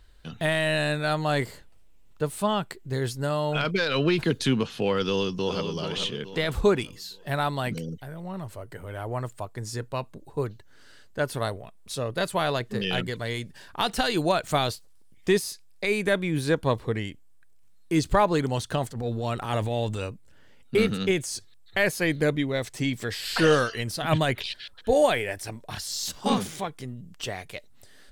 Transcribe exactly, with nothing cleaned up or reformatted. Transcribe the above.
Yeah. And I'm like, the fuck? There's no. I bet a week or two before they'll they'll have a lot of shit. They have hoodies, and I'm like, yeah. I don't want a fucking hoodie. I want a fucking zip up hood. That's what I want. So that's why I like to. Yeah. I get my. I'll tell you what, Faust. This A E W zip up hoodie is probably the most comfortable one out of all of them. It, mm-hmm. It's S A W F T for sure. Inside, I'm like, boy, that's a, a soft fucking jacket.